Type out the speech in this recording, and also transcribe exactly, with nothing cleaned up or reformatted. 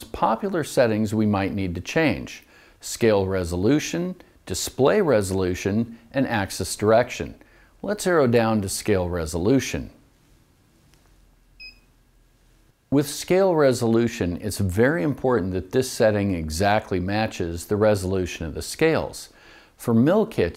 Popular settings we might need to change: scale resolution, display resolution, and axis direction. Let's arrow down to scale resolution. With scale resolution, it's very important that this setting exactly matches the resolution of the scales. For mill kits,